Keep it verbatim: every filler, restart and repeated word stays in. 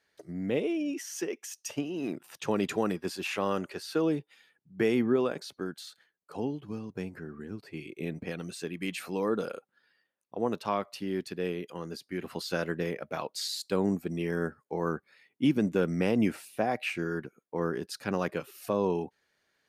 May sixteenth, twenty twenty. This is Sean Casilli, Bay Real Experts, Coldwell Banker Realty in Panama City Beach, Florida. I want to talk to you today on this beautiful Saturday about stone veneer, or even the manufactured, or it's kind of like a faux